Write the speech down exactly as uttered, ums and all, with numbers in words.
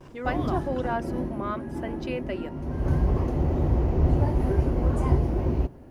पञ्चहोरासु मां सञ्चेतय।